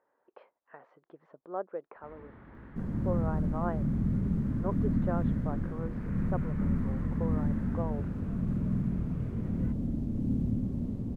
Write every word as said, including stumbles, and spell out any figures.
acid gives a blood-red colour with chloride of iron, not discharged by corrosive sublimate or chloride of gold.